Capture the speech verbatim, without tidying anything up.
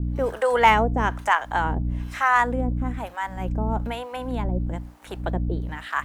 ดูดูแล้วจากจากค่าเลือดค่าไขมันอะไรก็ไม่ไม่มีอะไรผิดปกตินะคะ